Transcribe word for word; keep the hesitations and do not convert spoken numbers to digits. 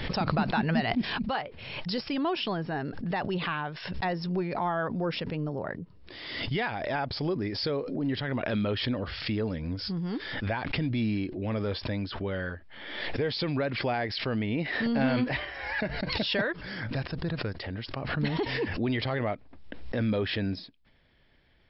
We'll talk about that in a minute. But just the emotionalism that we have as we are worshiping the Lord. Yeah, absolutely. So when you're talking about emotion or feelings, mm-hmm. that can be one of those things where there's some red flags for me. Mm-hmm. Um, sure. That's a bit of a tender spot for me. When you're talking about emotions,